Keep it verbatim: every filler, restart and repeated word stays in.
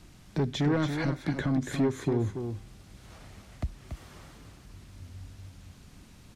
The giraffe had become fearful.